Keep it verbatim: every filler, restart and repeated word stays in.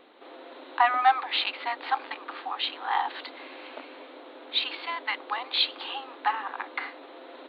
I remember she said something before she left. She said that when she came back,